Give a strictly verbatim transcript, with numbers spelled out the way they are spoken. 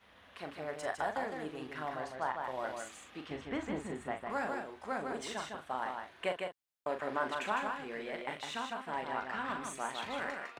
compared to other leading commerce platforms, because businesses that grow, grow with Shopify. Get get per month trial period at shopify dot com slash work.